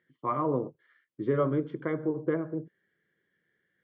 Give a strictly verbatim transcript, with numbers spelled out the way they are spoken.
falam, geralmente caem por terra com